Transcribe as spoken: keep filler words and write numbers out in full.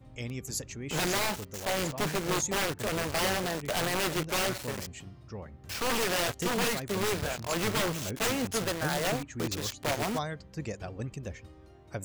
any of the situations with the scientific report on environment and energy crisis. Drawing. Truly, there are two ways to read them, or you go straight into denial, which is common, to get that win condition.